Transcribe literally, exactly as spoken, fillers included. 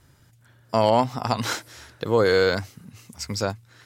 Ja, han, det var ju, vad ska man säga,